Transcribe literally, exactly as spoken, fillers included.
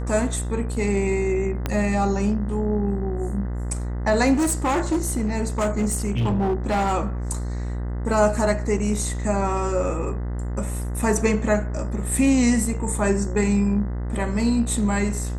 importante porque é, além do além do esporte em si, né? O esporte em si Sim. como para para característica faz bem para o físico, faz bem para a mente, mas